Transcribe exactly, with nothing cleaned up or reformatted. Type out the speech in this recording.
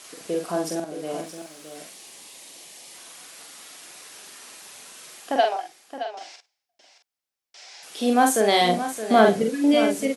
っていう感じなので、ただまあ聞きますね。まあ自分で設